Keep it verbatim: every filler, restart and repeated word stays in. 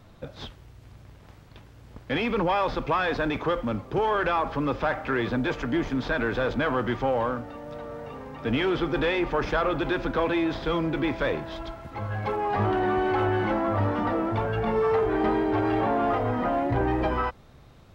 And even while supplies and equipment poured out from the factories and distribution centers as never before, the news of the day foreshadowed the difficulties soon to be faced.